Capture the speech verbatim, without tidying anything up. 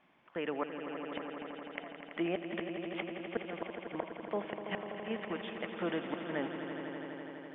played a role. The multiple fatalities, which included women and